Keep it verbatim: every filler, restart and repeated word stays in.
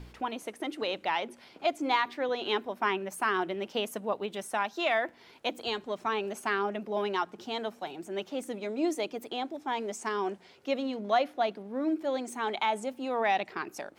twenty-six inch waveguides, it's naturally amplifying the sound. In the case of what we just saw here, it's amplifying the sound and blowing out the candle flames. In the case of your music, it's amplifying the sound, giving you lifelike, room-filling sound as if you were at a concert.